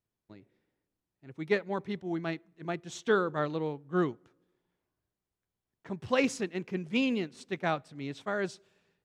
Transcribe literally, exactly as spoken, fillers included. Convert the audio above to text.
And if we get more people, we might it might disturb our little group. Complacent and convenient stick out to me as far as